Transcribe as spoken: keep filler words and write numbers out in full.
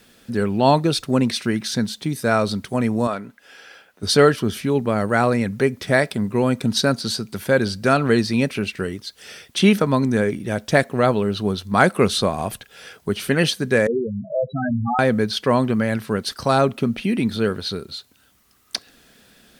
their longest winning streak since two thousand twenty-one. The surge was fueled by a rally in big tech and growing consensus that the Fed is done raising interest rates. Chief among the uh, tech revelers was Microsoft, which finished the day at an all-time high amid strong demand for its cloud computing services.